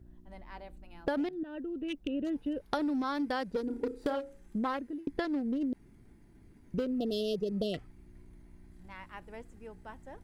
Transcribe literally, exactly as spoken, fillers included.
and then add everything else. Tamil Nadu दे केरल च हनुमान दा जन्म उत्सव मार्गली धनु म्हीने दिन मनाया जंदा है. Now add the rest of your butter.